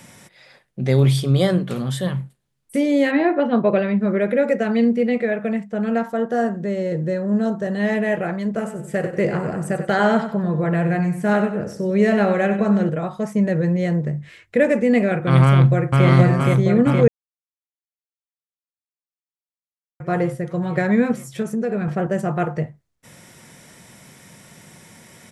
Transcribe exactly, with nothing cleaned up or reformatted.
de urgimiento, no sé. Sí, a mí me pasa un poco lo mismo, pero creo que también tiene que ver con esto, ¿no? La falta de, de uno tener herramientas acerte- a- acertadas como para organizar su vida laboral cuando el trabajo es independiente. Creo que tiene que ver con eso, Ajá, porque ajá. si uno parece, como que a mí me- yo siento que me falta esa parte.